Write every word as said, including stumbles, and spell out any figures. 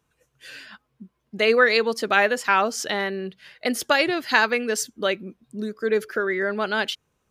they were able to buy this house, and in spite of having this like lucrative career and whatnot, she